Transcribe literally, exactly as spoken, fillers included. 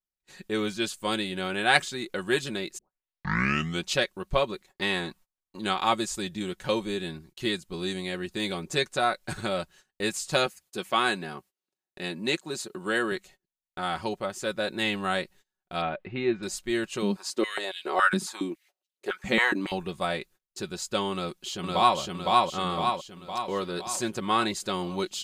it was just funny, you know, and it actually originates in the Czech Republic. And, you know, obviously due to COVID and kids believing everything on TikTok, uh, it's tough to find now. And Nicholas Roerich, I hope I said that name right. Uh, he is a spiritual historian and artist who compared Moldavite to the stone of Shambhala, Shambhala, Shambhala, um, Shambhala, or the Sintamani stone, which